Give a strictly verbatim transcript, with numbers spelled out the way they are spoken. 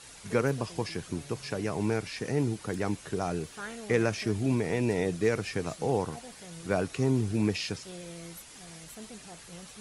התגרה בחושך, מתוך שהיה אומר שאין הוא קיים כלל, אלא שהוא מעין העדר של האור, ועל כן הוא משס...